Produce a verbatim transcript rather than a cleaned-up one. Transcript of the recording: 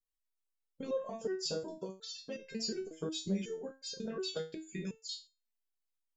Miller authored several books, many considered the first major works in their respective fields.